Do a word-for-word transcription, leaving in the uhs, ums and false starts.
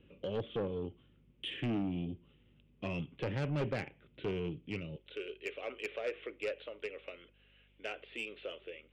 also to um, to have my back. To you know, to if I'm if I forget something or if I'm not seeing something,